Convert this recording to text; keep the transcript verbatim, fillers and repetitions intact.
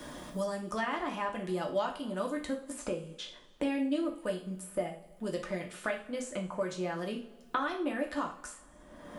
Well, I'm glad I happened to be out walking and overtook the stage. Their new acquaintance said, with apparent frankness and cordiality, "I'm Mary Cox."